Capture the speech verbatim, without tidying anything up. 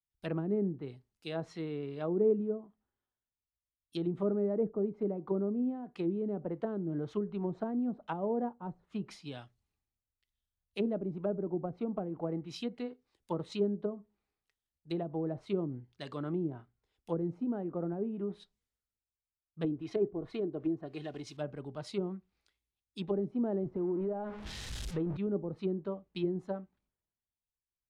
permanente que hace Aurelio, y el informe de Aresco dice: la economía que viene apretando en los últimos años ahora asfixia. Es la principal preocupación para el cuarenta y siete por ciento de la población, la economía. Por encima del coronavirus, veintiséis por ciento piensa que es la principal preocupación, y por encima de la inseguridad, veintiuno por ciento piensa